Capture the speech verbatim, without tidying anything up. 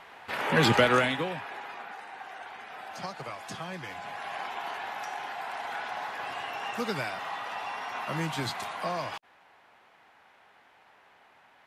There's a better angle. Talk about timing. Look at that. I mean, just, oh.